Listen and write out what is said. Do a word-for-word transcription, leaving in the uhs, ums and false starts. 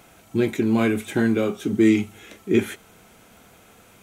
Lincoln might have turned out to be if